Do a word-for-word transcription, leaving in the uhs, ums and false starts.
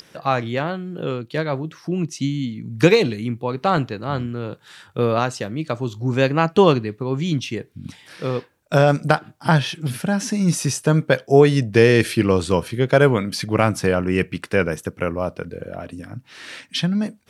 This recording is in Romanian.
Ariane chiar a avut funcții grele, importante, da? În Asia Mică, a fost guvernator de provincie. Da, aș vrea să insistăm pe o idee filozofică care, bun, siguranța e a lui Epictet, dar este preluată de Arian, și anume